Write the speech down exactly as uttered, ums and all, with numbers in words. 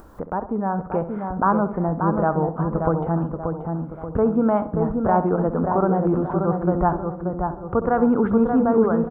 Partizánske, Vánoce nad Dúbravou a Topoľčany. Prejdime na správy ohľadom koronavírusu zo sveta. Potraviny už nechýbajú len